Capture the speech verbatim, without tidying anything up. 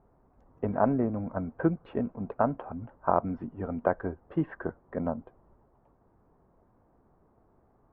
In Anlehnung an Pünktchen und Anton haben sie ihren Dackel Piefke genannt.